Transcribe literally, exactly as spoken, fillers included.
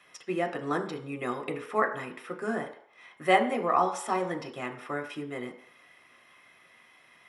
To be up in London, you know, in a fortnight for good. Then they were all silent again for a few minutes.